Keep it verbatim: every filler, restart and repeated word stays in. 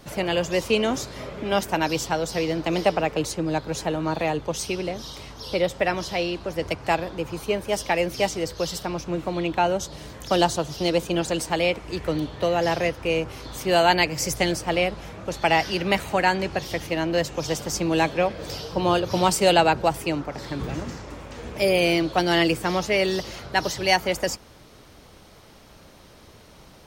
A los vecinos no están avisados, evidentemente, para que el simulacro sea lo más real posible, pero esperamos ahí pues detectar deficiencias, carencias, y después estamos muy comunicados con la Asociación de Vecinos del Saler y con toda la red que, ciudadana que existe en el Saler, pues para ir mejorando y perfeccionando después de este simulacro, como, como ha sido la evacuación, por ejemplo, ¿no? Eh, cuando analizamos el, la posibilidad de hacer este